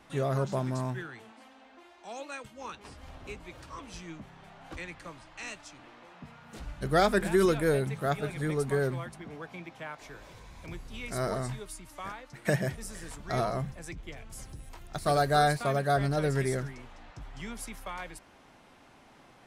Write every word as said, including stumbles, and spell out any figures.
Yo, I hope I'm wrong. All at once, it becomes you, and it comes at you. The graphics That's do look good. Graphics do look good. We've been working to capture. And with E A Sports uh -oh. U F C five, this is as real uh -oh. as it gets. I saw that guy. Saw that guy in another video. History, U F C five is